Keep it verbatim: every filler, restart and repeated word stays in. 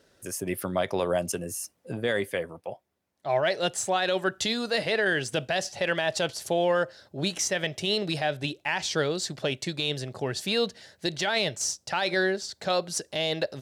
The city for Michael Lorenzen is very favorable. All right, let's slide over to the hitters. The best hitter matchups for Week seventeen. We have the Astros, who play two games in Coors Field, the Giants, Tigers, Cubs, and